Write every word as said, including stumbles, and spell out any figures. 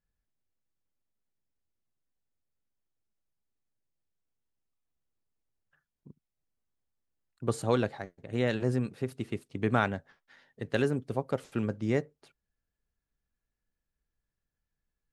بص هقول لك حاجه، هي لازم خمسين خمسين، بمعنى انت لازم تفكر في الماديات.